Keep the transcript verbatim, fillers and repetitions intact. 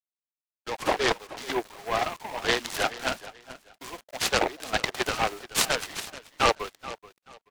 l'orfèvre Guillaume Loire en réalisa un, toujours conservé dans la cathédrale de Saint-Just, Narbonne.